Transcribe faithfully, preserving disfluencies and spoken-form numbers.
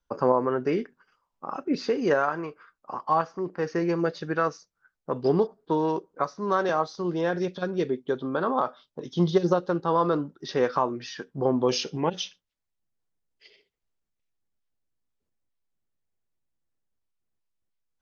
tamamını değil. Abi şey ya hani A- Arsenal P S G maçı biraz ya donuktu. Aslında hani Arsenal yener diye falan diye bekliyordum ben ama yani ikinci yarı zaten tamamen şeye kalmış bomboş maç.